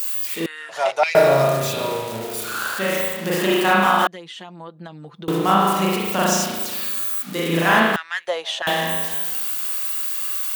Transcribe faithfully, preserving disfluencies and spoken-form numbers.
ועדיין בחלקם מעמד האישה מאוד נמוך. דוגמה ופרסית. באיראן מעמד האישה